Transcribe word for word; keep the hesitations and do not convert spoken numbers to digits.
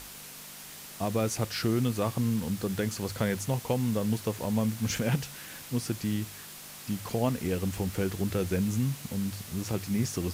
Aber es hat schöne Sachen und dann denkst du, was kann jetzt noch kommen? Dann musst du auf einmal mit dem Schwert musst du die, die Kornähren vom Feld runtersensen und das ist halt die nächste